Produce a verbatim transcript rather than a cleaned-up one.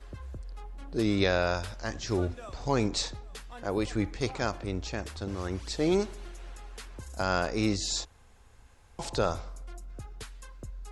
the uh, actual point at which we pick up in chapter nineteen uh, is after